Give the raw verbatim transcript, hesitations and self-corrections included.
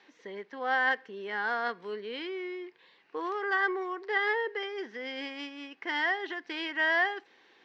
C'est toi qui as voulu, pour l'amour d'un baiser, que je t'ai refusé.